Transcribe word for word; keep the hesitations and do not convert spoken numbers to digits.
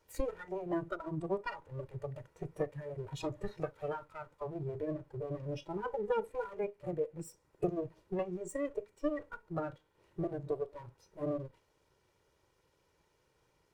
في علينا طبعا ضغوطات انك انت بدك تترك هاي عشان تخلق علاقات قويه بينك وبين المجتمع، بتضل في عليك عبء، بس الميزات كتير اكبر من الضغوطات. يعني